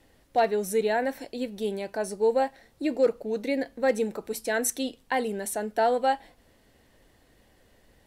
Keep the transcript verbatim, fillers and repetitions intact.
Павел Зырянов, Евгения Козгова, Егор Кудрин, Вадим Капустянский, Алина Санталова,